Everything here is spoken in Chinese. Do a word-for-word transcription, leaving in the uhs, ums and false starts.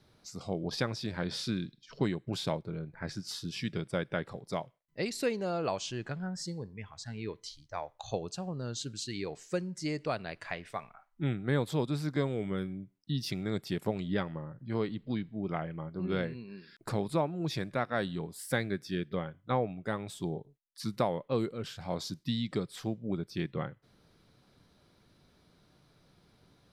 之后，我相信还是会有不少的人还是持续的在戴口罩。诶，所以呢，老师刚刚新闻里面好像也有提到，口罩呢是不是也有分阶段来开放啊？嗯，没有错，就是跟我们疫情那个解封一样嘛，就会一步一步来嘛，对不对？嗯嗯，口罩目前大概有三个阶段，那我们刚刚所知道二月二十号是第一个初步的阶段。